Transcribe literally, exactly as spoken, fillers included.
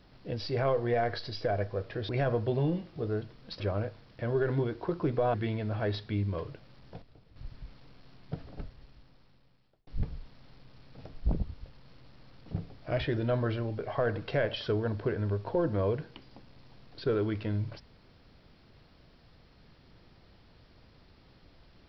and see how it reacts to static electricity. We have a balloon with a stage on it, and we're going to move it quickly by being in the high-speed mode. Actually, the numbers are a little bit hard to catch, so we're going to put it in the record mode so that we can